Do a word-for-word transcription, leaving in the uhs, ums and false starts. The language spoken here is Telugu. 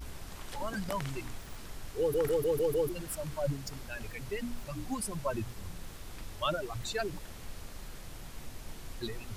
ఉంది, సంపాదించిన దానికంటే తక్కువ సంపాదిస్తుంది. మన లక్ష్యాలు